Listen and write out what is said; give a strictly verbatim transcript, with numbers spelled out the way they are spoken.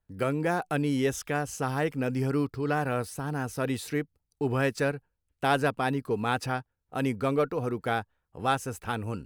गङ्गा अनि यसका सहायक नदीहरू ठुला र साना सरीसृप, उभयचर, ताजा पानीको माछा अनि गँगटोहरूका वासस्थान हुन्।